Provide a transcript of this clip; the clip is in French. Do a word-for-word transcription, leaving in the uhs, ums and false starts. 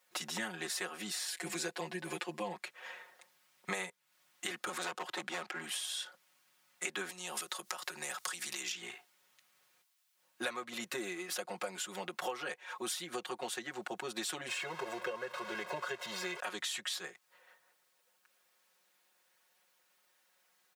quotidien les services que vous attendez de votre banque, mais il peut vous apporter bien plus et devenir votre partenaire privilégié. La mobilité s'accompagne souvent de projets. Aussi, votre conseiller vous propose des solutions pour vous permettre de les concrétiser avec succès.